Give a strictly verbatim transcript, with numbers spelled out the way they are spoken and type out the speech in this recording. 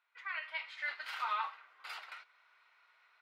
Trying to texture the top.